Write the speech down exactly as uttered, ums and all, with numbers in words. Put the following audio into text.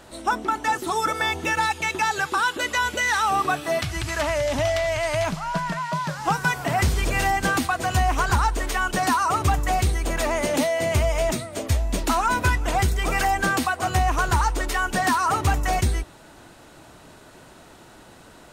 ਬੰਦੇ ਸੂਰਮੇ ਕਰਾ ਕੇ ਗੱਲ ਬਾਤ ਜਾਂਦੇ ਆ ਵੱਡੇ ਜਿਗਰੇ ਹੋ ਵੱਡੇ ਜਿਗਰੇ ਨਾ ਬਦਲੇ ਹਾਲਾਤ ਜਾਂਦੇ ਆ ਵੱਡੇ ਜਿਗਰੇ ਆ ਵੱਡੇ ਜਿਗਰੇ ਨਾ ਬਦਲੇ ਹਾਲਾਤ ਜਾਂਦੇ ਆ ਵੱਡੇ